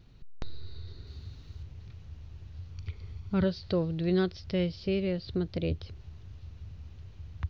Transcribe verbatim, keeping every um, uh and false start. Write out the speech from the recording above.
ростов двенадцатая серия смотреть